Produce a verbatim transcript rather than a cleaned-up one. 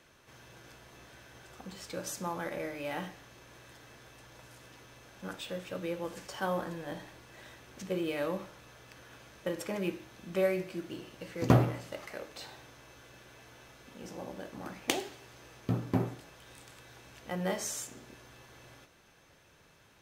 I'll just do a smaller area. I'm not sure if you'll be able to tell in the video, but it's going to be very goopy if you're doing a thick coat. Use a little bit more here. And this